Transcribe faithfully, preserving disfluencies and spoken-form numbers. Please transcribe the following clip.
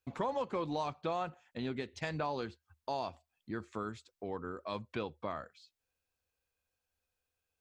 promo code Locked On, and you'll get ten dollars off your first order of Built Bars.